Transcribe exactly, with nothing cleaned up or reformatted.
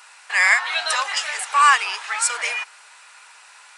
don't eat his body, so they